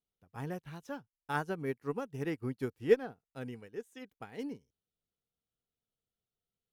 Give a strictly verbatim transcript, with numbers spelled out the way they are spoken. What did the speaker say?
तपाईँलाई थाहा छ, आज मेट्रोमा धेरै घुइँचो थिएन अनि मैले सिट पाएँ नि।